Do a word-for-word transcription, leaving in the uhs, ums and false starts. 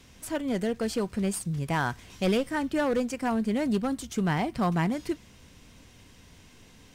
서른여덟 곳이 오픈했습니다. 엘에이 카운티와 오렌지 카운티는 이번 주 주말 더 많은 투표